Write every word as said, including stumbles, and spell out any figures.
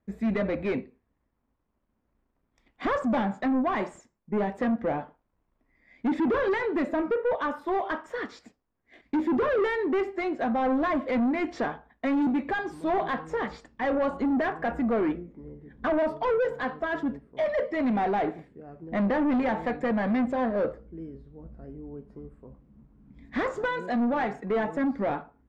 to see them again. Husbands and wives, they are temporal. If you don't learn this, some people are so attached. If you don't learn these things about life and nature, and you become so attached, I was in that category. I was always attached with anything in my life, and that really affected my mental health. Please, what are you waiting for? Husbands and wives, they are temporal.